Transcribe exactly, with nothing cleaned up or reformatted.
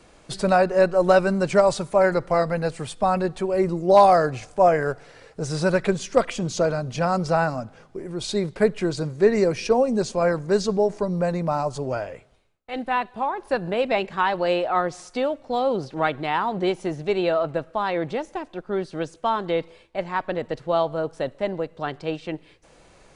Tonight at eleven, the Charleston Fire Department has responded to a large fire. This is at a construction site on Johns Island. We've received pictures and video showing this fire visible from many miles away. In fact, parts of Maybank Highway are still closed right now. This is video of the fire just after crews responded. It happened at the twelve Oaks at Fenwick Plantation.